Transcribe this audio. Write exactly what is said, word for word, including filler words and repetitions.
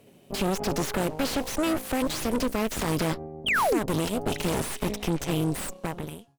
Used to describe Bishop's new French seventy-five cider. Bubbly because it contains bubbly.